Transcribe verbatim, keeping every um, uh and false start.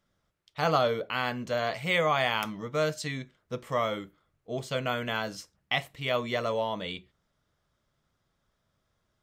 Hello, and uh, here I am, Roberto the Pro, also known as F P L Yellow Army.